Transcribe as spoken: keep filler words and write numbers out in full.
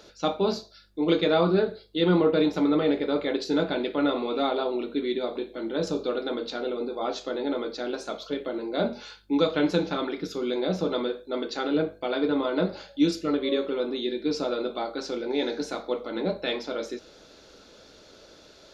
Suppose உங்களுக்கு ஏதாவது EMI monitoring சம்பந்தமா எனக்கு ஏதாவது கிடைச்சதுன்னா கண்டிப்பா நான் முதல்ல ஆளா உங்களுக்கு வீடியோ அப்டேட் பண்றேன். சோ தொடர்ந்து நம்ம சேனலை வந்து வாட்ச் பண்ணுங்க, நம்ம சேனலை சப்ஸ்கிரைப் பண்ணுங்க, உங்க ஃப்ரெண்ட்ஸ் அண்ட் ஃபேமிலிக்கு சொல்லுங்க. சோ நம்ம நம்ம சேனல்ல பலவிதமான யூஸ்ஃபுல்லான வீடியோக்கள் வந்து இருக்கு. சோ அதை வந்து பார்க்க சொல்லுங்க, எனக்கு சப்போர்ட் பண்ணுங்க. தேங்க்ஸ் ஃபார் வாட்சிங்.